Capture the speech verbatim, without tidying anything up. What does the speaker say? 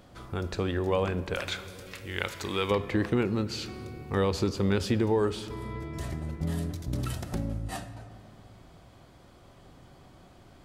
until you're well in debt. You have to live up to your commitments, or else it's a messy divorce.